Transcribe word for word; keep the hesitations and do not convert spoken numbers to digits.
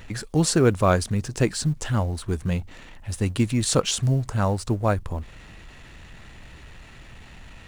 Colleagues also advised me to take some towels with me, as they give you such small towels to wipe on.